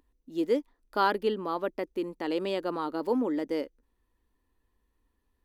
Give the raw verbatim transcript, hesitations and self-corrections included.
இது கார்கில் மாவட்டத்தின் தலைமையகமாகவும் உள்ளது.